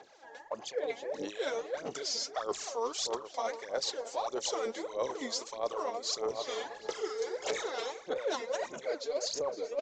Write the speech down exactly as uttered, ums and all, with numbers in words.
I'm changing. Yeah, yeah. This is our first podcast, father-son duo. He's the father, I'm the son. You got just something.